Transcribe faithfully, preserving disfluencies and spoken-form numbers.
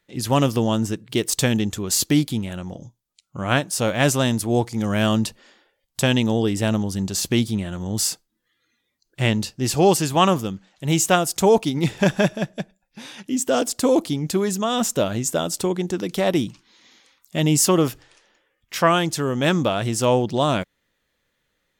is one of the ones that gets turned into a speaking animal, right? So Aslan's walking around turning all these animals into speaking animals, and this horse is one of them, and he starts talking. He starts talking to his master. He starts talking to the caddy, and he's sort of trying to remember his old life.